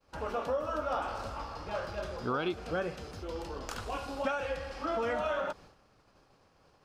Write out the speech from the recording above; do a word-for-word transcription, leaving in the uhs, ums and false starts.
Push up further or not? You got it, you gotta go. You ready? Ready. Got it. Clear.